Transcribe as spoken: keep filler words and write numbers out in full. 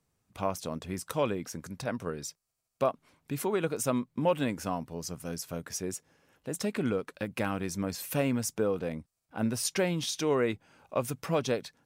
passed on to his colleagues and contemporaries. But before we look at some modern examples of those focuses, let's take a look at Gaudi's most famous building and the strange story of the project